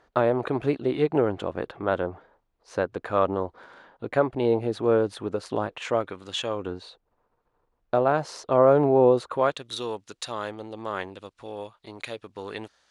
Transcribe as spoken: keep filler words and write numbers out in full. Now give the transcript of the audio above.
"I am completely ignorant of it, madam," said the cardinal, accompanying his words with a slight shrug of the shoulders. "Alas, our own wars quite absorb the time and the mind of a poor, incapable infant."